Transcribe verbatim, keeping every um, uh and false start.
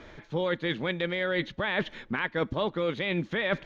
Fourth is Windermere Express. Acapulco's in fifth.